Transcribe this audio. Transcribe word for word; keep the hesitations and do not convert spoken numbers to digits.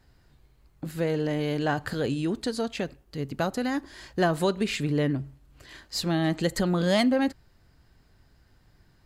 ולאקראיות הזאת שאת דיברת עליה, לעבוד בשבילנו. זאת אומרת, לתמרן באמת